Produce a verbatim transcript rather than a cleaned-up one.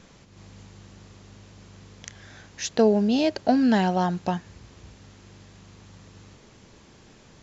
что умеет умная лампа